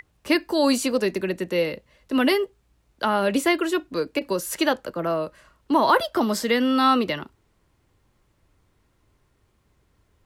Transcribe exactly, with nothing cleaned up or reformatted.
結構美味しいこと言ってくれてて、でもレン、あ、リサイクルショップ結構好きだったから、まあありかもしれんな、みたいな。